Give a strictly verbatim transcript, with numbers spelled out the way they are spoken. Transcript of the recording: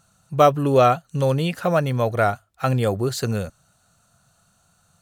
बाबलुआ न'नि खामानि मावग्रा आंनियावबो सोङो।